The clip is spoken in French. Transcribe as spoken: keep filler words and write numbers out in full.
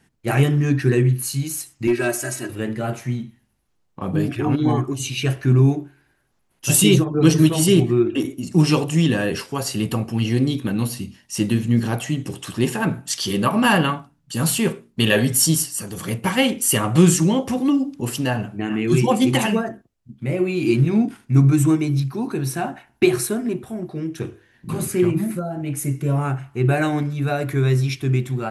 Il n'y a rien de mieux que la huit six. Déjà, ça, ça devrait être gratuit Ah ben ou au clairement, moins hein. aussi cher que l'eau. Tu Enfin, c'est le sais, genre de moi je me réforme qu'on disais, veut. et- aujourd'hui, là, je crois, c'est les tampons hygiéniques, maintenant c'est c'est devenu gratuit pour toutes les femmes, ce qui est normal, hein, bien sûr. Mais la huit six, ça devrait être pareil. C'est un besoin pour nous, au final. Non, mais Un besoin oui. Et tu vital. vois, mais oui, et nous, nos besoins médicaux, comme ça, personne ne les prend en compte. Quand Ben, c'est les clairement. femmes, et cetera, et ben là, on y va que vas-y, je te mets tout gratuit.